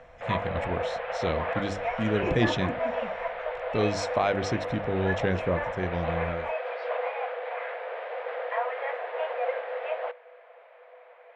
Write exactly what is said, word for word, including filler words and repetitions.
can't get much worse. So we just be there patient. Those five or six people will transfer off the table and we'll have